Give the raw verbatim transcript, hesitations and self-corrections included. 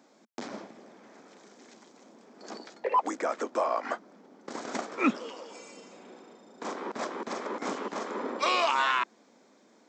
We got the bomb.